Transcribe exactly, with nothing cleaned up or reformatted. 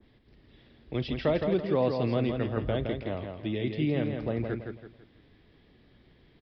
When she tried to withdraw some money from her bank account, the A T M claimed her